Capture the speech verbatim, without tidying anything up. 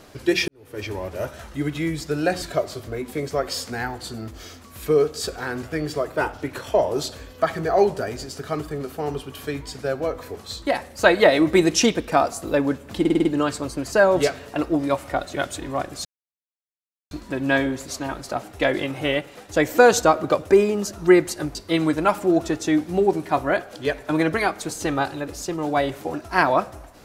Traditional feijoada, you would use the less cuts of meat, things like snout and foot and things like that, because back in the old days it's the kind of thing that farmers would feed to their workforce. Yeah, so yeah, it would be the cheaper cuts that they would keep the nice ones themselves, yep. and all the offcuts, you're absolutely right. The, the nose, the snout and stuff go in here. So first up, we've got beans, ribs, and in with enough water to more than cover it. Yep. And we're going to bring it up to a simmer and let it simmer away for an hour.